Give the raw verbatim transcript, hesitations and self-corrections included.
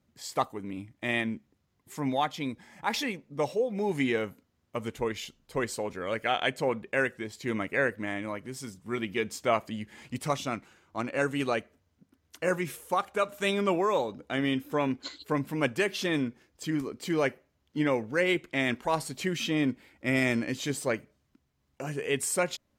stuck with me. And from watching, actually, the whole movie of, of the toy toy soldier, like I, I told Eric this too. I'm like, Eric, man, you're like, this is really good stuff. You you touched on on every like every fucked up thing in the world. I mean, from from from addiction to to like, you know, rape and prostitution, and it's just like, it's such